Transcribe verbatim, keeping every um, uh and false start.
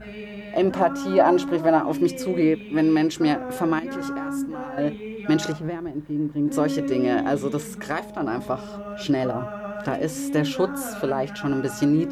Empathie anspricht, wenn er auf mich zugeht, wenn ein Mensch mir vermeintlich erstmal menschliche Wärme entgegenbringt, solche Dinge. Also das greift dann einfach schneller. Da ist der Schutz vielleicht schon ein bisschen niedrig.